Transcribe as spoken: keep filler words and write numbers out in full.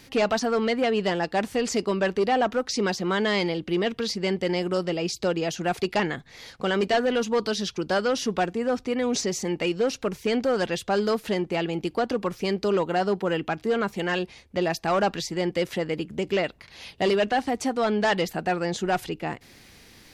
que ha pasado media vida en la cárcel, se convertirá la próxima semana en el primer presidente negro de la historia surafricana. Con la mitad de los votos escrutados, su partido obtiene un sesenta y dos por ciento de respaldo frente al veinticuatro por ciento logrado por el Partido Nacional del hasta ahora presidente Frederick de Klerk. La libertad ha echado a andar esta tarde en Sudáfrica.